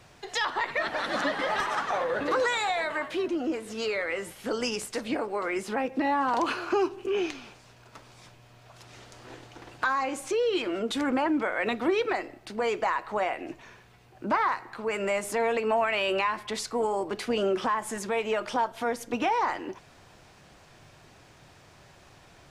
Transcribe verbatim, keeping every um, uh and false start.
Blair repeating his year is the least of your worries right now. I seem to remember an agreement way back when. Back when this early morning after school between classes radio club first began.